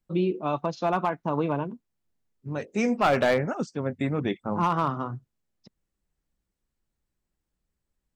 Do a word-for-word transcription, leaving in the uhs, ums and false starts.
अभी फर्स्ट वाला पार्ट था वही वाला ना? मैं तीन पार्ट आए हैं ना उसके, मैं तीनों देखा हूँ। हाँ हाँ हाँ।